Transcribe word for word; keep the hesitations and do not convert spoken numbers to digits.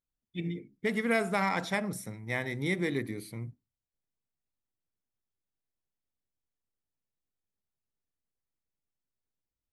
Peki peki biraz daha açar mısın? Yani niye böyle diyorsun?